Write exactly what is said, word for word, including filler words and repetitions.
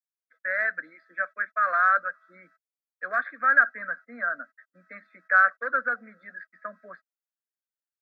febre, isso já foi falado aqui. Eu acho que vale a pena, sim, Ana, intensificar todas as medidas que são possíveis